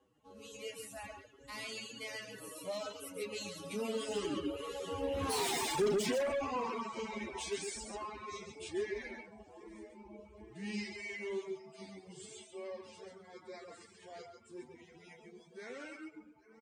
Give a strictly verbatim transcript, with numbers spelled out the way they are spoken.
أين الفاطميون؟ وجاء جسماني بین و دوست داشتن و در خط بودن